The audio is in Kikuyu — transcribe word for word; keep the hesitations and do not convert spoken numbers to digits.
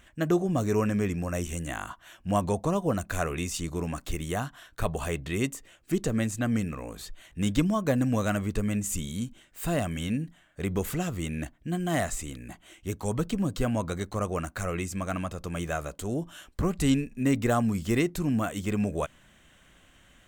na ndũgũmagĩrwo nĩ mĩrimũ na ihenya. Mwanga ũkoragwo na calories cia igũrũ makĩria, carbohydrates, vitamins na minerals. Ningĩ mwanga nĩ mwega na vitamin C, thiamine, riboflavin na niacin. Gĩkombe kĩmwe kĩa mwanga gĩkoragwo na calories magana matatũ ma ithathatũ, protein nĩ gramu igĩrĩ turuma igĩrĩ mũgwanja.